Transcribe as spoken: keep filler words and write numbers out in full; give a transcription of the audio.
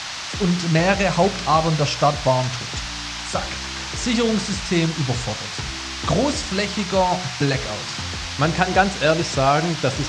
und mehrere Hauptadern der Stadt waren tot. Zack, Sicherungssystem überfordert. Großflächiger Blackout. Man kann ganz ehrlich sagen, das ist